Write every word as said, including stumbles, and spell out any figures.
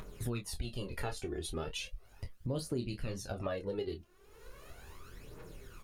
avoid speaking to customers much, mostly because of my limited